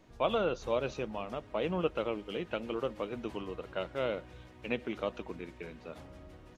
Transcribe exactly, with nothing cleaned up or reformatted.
பல சுவாரஸ்யமான பயனுள்ள தகவல்களை தங்களுடன் பகிர்ந்து கொள்வதற்காக இணைப்பில் காத்துக் கொண்டிருக்கிறேன் சார்.